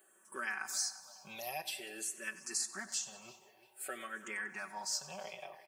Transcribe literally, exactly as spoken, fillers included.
graphs matches that description from our daredevil scenario.